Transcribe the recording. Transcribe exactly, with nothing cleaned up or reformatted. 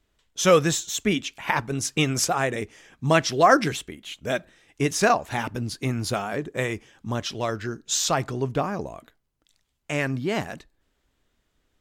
So this speech happens inside a much larger speech that itself happens inside a much larger cycle of dialogue. And yet,